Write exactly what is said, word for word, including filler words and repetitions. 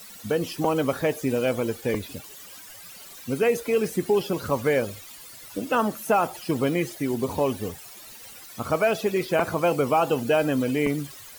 בין שמונה וחצי לרבע לתשע. וזה הזכיר לי סיפור של חבר, אדם קצת שוביניסטי ובכל זאת. החבר שלי שהיה חבר בוועד עובדי הנמלים,